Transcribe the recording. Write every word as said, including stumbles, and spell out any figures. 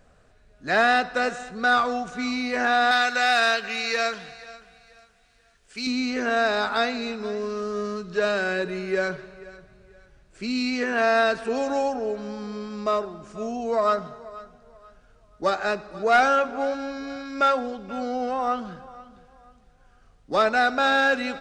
لا تسمع فيها لاغية فيها عين جارية فيها سرر مرفوعة وأكواب موضوعة ونمارق